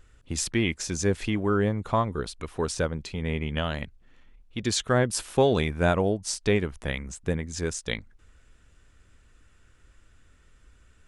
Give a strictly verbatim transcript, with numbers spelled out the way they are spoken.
He speaks as if he were in Congress before seventeen eighty-nine. He describes fully that old state of things then existing.